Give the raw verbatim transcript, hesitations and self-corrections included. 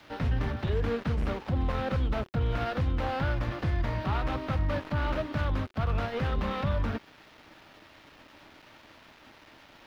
жүрегіңсің құмарымда сыңарымда сағат таппай сағынамын сарғаямын